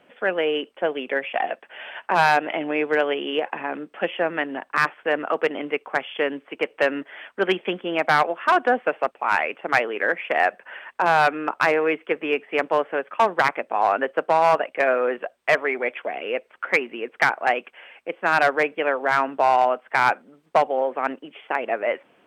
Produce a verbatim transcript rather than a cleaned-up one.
relate to leadership, um, and we really um, push them and ask them open-ended questions to get them really thinking about, well, how does this apply to my leadership? Um, I always give the example, so it's called racquetball, and it's a ball that goes every which way. It's crazy. It's got like, it's not a regular round ball. It's got bubbles on each side of it.